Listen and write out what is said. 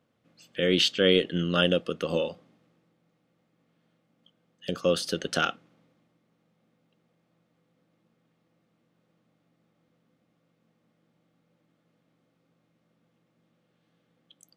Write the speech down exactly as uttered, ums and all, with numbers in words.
It's very straight and lined up with the hole and close to the top.